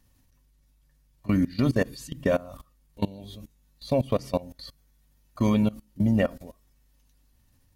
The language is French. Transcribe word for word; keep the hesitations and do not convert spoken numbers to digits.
Rue Joseph Sicard, onze, cent soixante, Caunes-Minervois